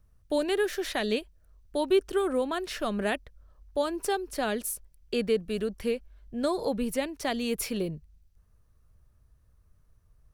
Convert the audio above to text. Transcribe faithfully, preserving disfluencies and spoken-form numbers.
পনেরোশো সালে পবিত্র রোমান সম্রাট পঞ্চাম চার্লস এদের বিরুদ্ধে নৌঅভিযান চালিয়েছিলেন।